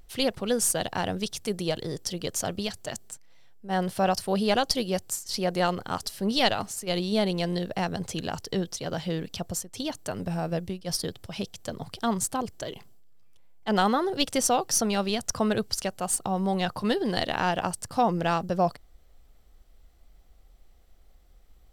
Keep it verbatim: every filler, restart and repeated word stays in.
Fler poliser är en viktig del i trygghetsarbetet. Men för att få hela trygghetskedjan att fungera ser regeringen nu även till att utreda hur kapaciteten behöver byggas ut på häkten och anstalter. En annan viktig sak som jag vet kommer uppskattas av många kommuner är att kamerabevakning